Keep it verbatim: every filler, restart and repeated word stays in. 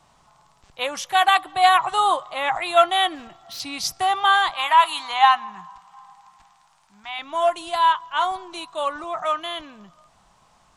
Euskarak behar du herri honen sistema eragilean. Memoria handiko lur honen